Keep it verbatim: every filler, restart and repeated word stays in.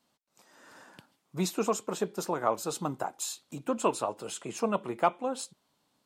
Vistos els preceptes legals esmentats i tots els altres que hi són aplicables,